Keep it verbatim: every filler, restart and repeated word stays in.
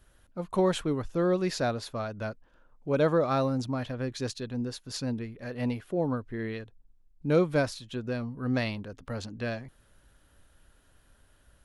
Of course, we were thoroughly satisfied that, whatever islands might have existed in this vicinity at any former period, no vestige of them remained at the present day.